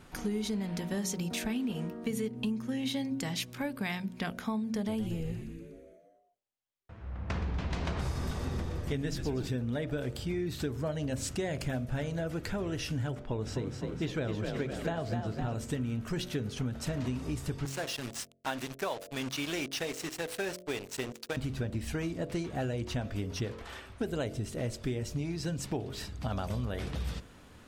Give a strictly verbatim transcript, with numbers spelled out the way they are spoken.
Inclusion and diversity training, visit inclusion dash program dot com dot a u. In this bulletin, Labour accused of running a scare campaign over coalition health policy. Israel restricts thousands of Palestinian Christians from attending Easter processions. And in golf, Minjee Lee chases her first win since twenty twenty-three at the L A Championship. With the latest S B S News and Sport, I'm Alan Lee.